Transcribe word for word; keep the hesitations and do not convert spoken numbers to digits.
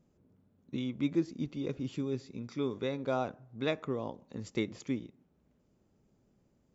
The biggest E T F issuers include Vanguard BlackRock and State Street